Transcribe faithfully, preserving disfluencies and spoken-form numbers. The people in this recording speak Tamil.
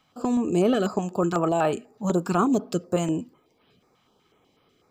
மேலழகும் கொண்டவளாய் ஒரு கிராமத்து பெண்.